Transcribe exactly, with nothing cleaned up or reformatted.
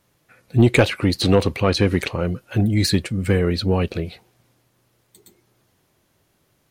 The new categories do not apply to every climb, and usage varies widely.